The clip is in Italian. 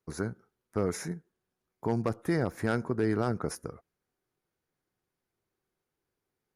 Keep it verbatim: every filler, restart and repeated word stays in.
Percy combatté a fianco dei Lancaster.